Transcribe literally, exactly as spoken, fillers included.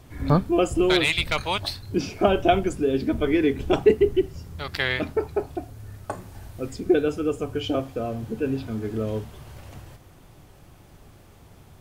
Hm? Was ist los? Dein Heli kaputt? Ja, der Tank ist leer, ich repariere den gleich. Okay. Und super, dass wir das noch geschafft haben. Hätte er nicht dran geglaubt.